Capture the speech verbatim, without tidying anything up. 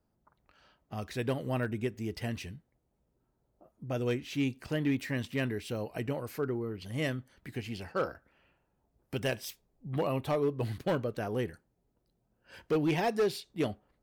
because uh, I don't want her to get the attention. By the way, she claimed to be transgender, so I don't refer to her as a him because she's a her. But that's more, I'll talk a little bit more about that later. But we had this, you know,